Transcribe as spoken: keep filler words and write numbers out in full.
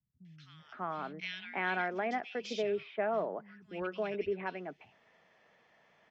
Com. And our lineup for today's show, we're going to be having a